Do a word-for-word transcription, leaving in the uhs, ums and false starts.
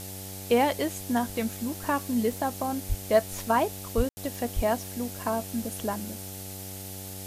Er ist nach dem Flughafen Lissabon der zweitgrößte Verkehrsflughafen des Landes.